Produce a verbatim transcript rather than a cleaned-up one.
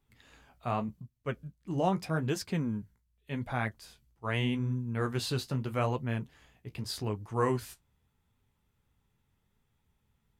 Um, but long term, this can impact brain, nervous system development. It can slow growth.